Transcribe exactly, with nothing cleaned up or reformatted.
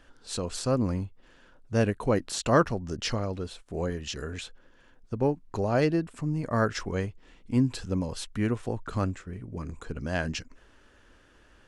so suddenly that it quite startled the childish voyagers, the boat glided from the archway into the most beautiful country one could imagine.